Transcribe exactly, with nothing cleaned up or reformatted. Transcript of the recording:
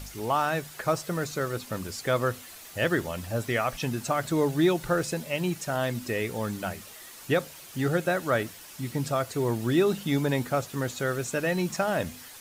live customer service from Discover. Everyone has the option to talk to a real person anytime, day or night. Yep, you heard that right. You can talk to a real human in customer service at any time.